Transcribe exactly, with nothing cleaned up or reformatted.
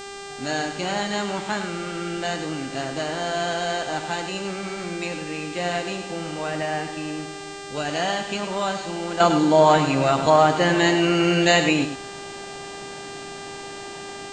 ما كان محمد أبا أحد من رجالكم ولكن ولكن رسول الله وخاتم النبي